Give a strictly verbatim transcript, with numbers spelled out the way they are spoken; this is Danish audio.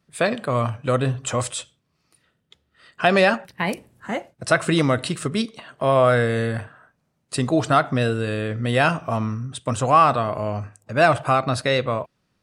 Falk og Lotte Toft. Hej med jer. Hej. Hej. Og tak fordi jeg måtte kigge forbi og øh, til en god snak med, øh, med jer om sponsorater og erhvervspartnerskaber.